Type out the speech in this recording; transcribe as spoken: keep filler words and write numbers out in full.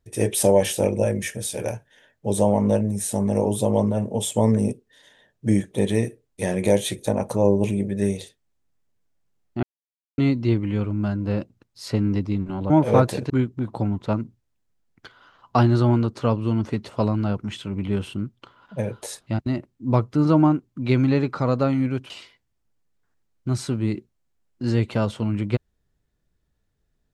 Hep savaşlardaymış mesela. O zamanların insanları, o zamanların Osmanlı büyükleri yani gerçekten akıl alır gibi değil. Ne diyebiliyorum ben de senin dediğin olan. Ama Evet, Fatih de büyük bir komutan. Aynı zamanda Trabzon'un fethi falan da yapmıştır biliyorsun. evet. Yani baktığın zaman gemileri karadan yürüt nasıl bir zeka sonucu.